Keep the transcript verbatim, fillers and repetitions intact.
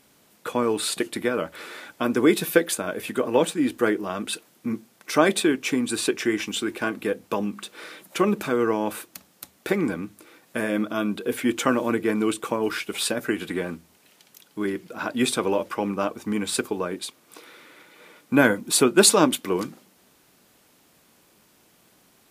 coils stick together. And the way to fix that, if you've got a lot of these bright lamps, try to change the situation so they can't get bumped. Turn the power off, ping them, um, and if you turn it on again, those coils should have separated again. We used to have a lot of problem with that with municipal lights. Now, so this lamp's blown.